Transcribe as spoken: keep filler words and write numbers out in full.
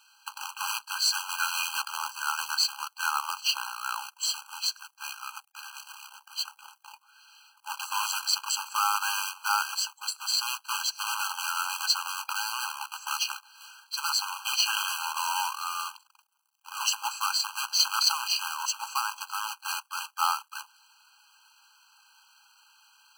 Potete segnalare proiettare la seguente alla Marcella o se mi scatteva la pelle, che sapete. Una cosa che si possa fare è andare su questo sito e scrivermi alla Lega Salvini Premier, è molto facile. Se versano dieci euro, eh, non si può fare, se, se versano dieci euro si può fare anche tramite PayPal.